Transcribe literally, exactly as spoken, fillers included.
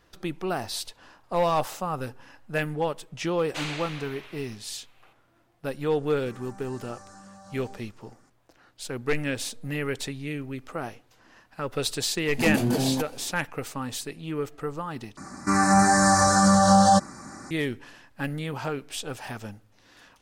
be blessed, O our Father, then what joy and wonder it is that your word will build up your people. So bring us nearer to you, we pray. Help us to see again the sacrifice that you have provided. You and new hopes of heaven.